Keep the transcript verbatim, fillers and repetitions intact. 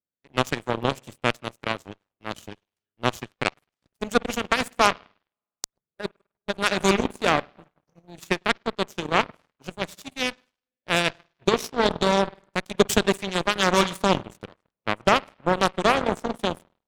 naszej wolności, stać na straży naszych, naszych praw. Z tym, że proszę Państwa, pewna ewolucja się tak potoczyła, że właściwie doszło do takiego przedefiniowania roli sądów, prawda? Bo naturalną funkcją